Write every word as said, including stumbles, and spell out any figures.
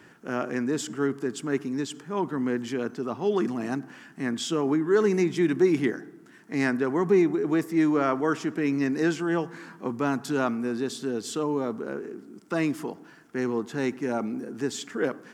uh, in this group that's making this pilgrimage uh, to the Holy Land. And so we really need you to be here. And uh, we'll be w- with you uh, worshiping in Israel, but um, just uh, so uh, thankful to be able to take um, this trip.